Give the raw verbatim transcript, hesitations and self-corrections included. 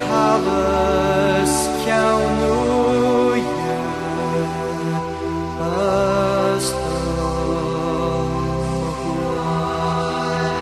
Havas kiaunuja pasto.